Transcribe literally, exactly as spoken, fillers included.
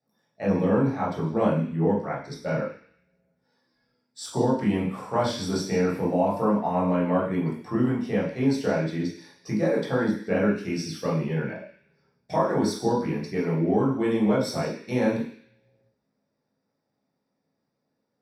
and learn how to run your practice better. Scorpion crushes the standard for law firm online marketing with proven campaign strategies to get attorneys better cases from the internet. Partner with Scorpion to get an award-winning website and